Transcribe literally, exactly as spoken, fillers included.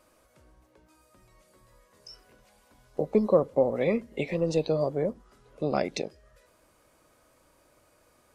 Open করার পরে এখানে যেতে হবে লাইটে।